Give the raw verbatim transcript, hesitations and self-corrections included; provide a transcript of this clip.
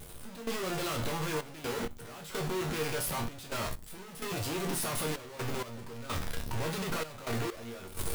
పంతొమ్మిది వందల తొంభై ఒకటిలో రాజ్ కపూర్ పేరిట స్థాపించిన ఫిల్మ్ఫేర్ జీవిత సాఫల్య అవార్డును అందుకున్న మొదటి కళాకారుడు అయ్యారు.